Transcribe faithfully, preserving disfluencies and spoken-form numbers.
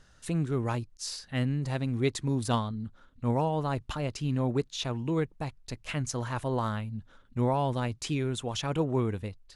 Finger writes, and having writ moves on, nor all thy piety nor wit shall lure it back to cancel half a line, nor all thy tears wash out a word of it.